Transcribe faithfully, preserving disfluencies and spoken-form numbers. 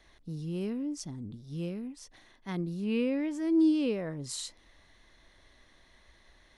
Years and years and years and years.